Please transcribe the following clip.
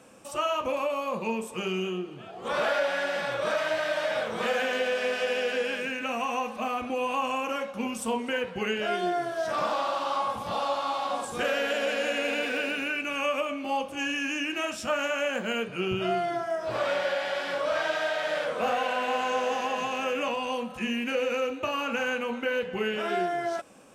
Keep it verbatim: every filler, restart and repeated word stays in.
Sabos. Som med bruit Jean Français ne monte une chaîne Valentine baleine au mes bruits